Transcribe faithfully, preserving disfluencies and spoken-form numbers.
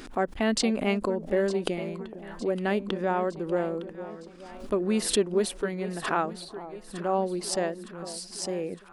Our panting ankle barely gained when night devoured the road, but we stood whispering in the house, and all we said was saved.